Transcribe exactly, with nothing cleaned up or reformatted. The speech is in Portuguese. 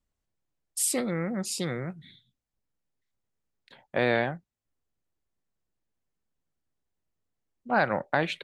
Sim, sim. É. Mano, a